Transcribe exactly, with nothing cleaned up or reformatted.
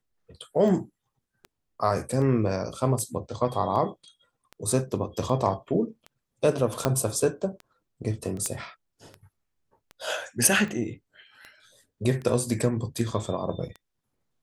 بتقوم على كام، خمس بطيخات على العرض وست بطيخات على الطول. اضرب في خمسة في ستة، جبت المساحة. مساحة ايه؟ جبت قصدي كام بطيخة في العربية.